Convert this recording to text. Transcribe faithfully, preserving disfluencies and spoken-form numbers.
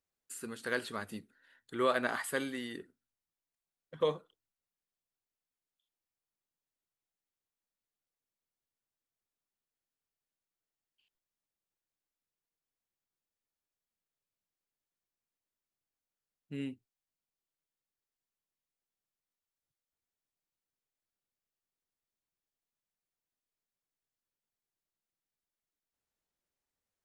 بس ما اشتغلش مع تيم، اللي هو انا احسن لي. مم.